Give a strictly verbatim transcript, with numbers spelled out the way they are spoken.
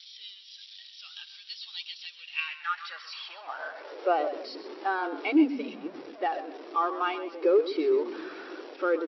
So uh, for this one, I guess I would add not just humor, but um, anything that our minds go to for a